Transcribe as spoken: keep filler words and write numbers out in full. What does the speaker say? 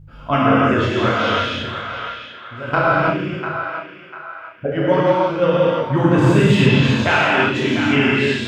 under his direction. Have you brought your decisions captive to his?